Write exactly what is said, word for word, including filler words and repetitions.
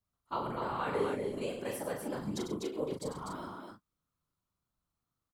அவனோட ஆடு பிரசவத்தில் அஞ்சு குட்டி போட்டுச்சா?